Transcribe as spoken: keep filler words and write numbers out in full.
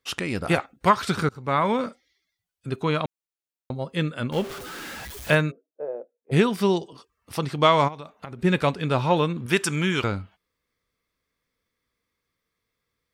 Ske je daar? Ja, prachtige gebouwen. Daar kon je allemaal in en op. En uh, heel veel van die gebouwen hadden aan de binnenkant in de hallen witte muren.